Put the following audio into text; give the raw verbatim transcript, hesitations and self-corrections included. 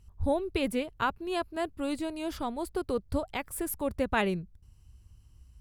Home পেজে আপনি আপনার প্রয়োজনীয় সমস্ত তথ্য অ্যাক্সেস করতে পারেন।